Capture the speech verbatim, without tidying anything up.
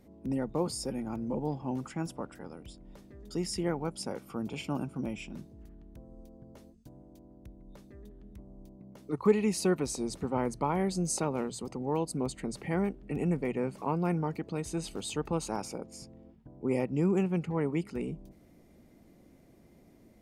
and they are both sitting on mobile home transport trailers. Please see our website for additional information. Liquidity Services provides buyers and sellers with the world's most transparent and innovative online marketplaces for surplus assets. We add new inventory weekly,